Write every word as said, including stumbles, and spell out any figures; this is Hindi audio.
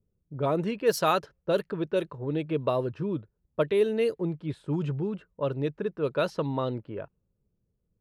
गांधी के साथ तर्क वितर्क होने के बावजूद, पटेल ने उनकी सूझबूझ और नेतृत्व का सम्मान किया।